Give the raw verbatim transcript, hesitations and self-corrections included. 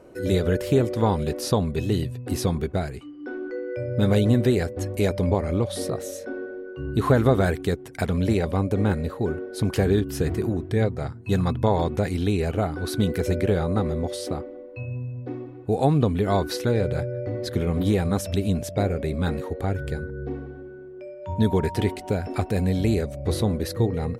lever ett helt vanligt zombieliv i Zombieberg. Men vad ingen vet är att de bara låtsas. I själva verket är de levande människor som klär ut sig till odöda genom att bada i lera och sminka sig gröna med mossa. Och om de blir avslöjade skulle de genast bli inspärrade i människoparken. Nu går det ett rykte att en elev på zombieskolan